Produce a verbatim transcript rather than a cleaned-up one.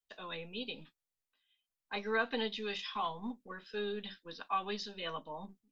O A meeting. I grew up in a Jewish home where food was always available,